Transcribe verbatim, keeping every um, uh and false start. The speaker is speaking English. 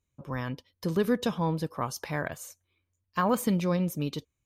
brand delivered to homes across Paris. Allison joins me to